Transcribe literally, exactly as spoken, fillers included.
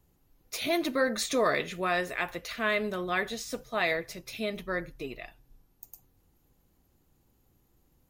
Tandberg Storage was at the time the largest supplier to Tandberg Data.